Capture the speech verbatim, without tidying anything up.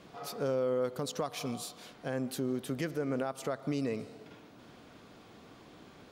uh, constructions and to, to give them an abstract meaning.